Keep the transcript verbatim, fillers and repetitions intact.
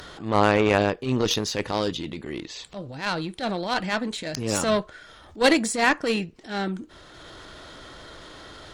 my uh, English and psychology degrees. Oh, wow. You've done a lot, haven't you? Yeah. So what exactly um,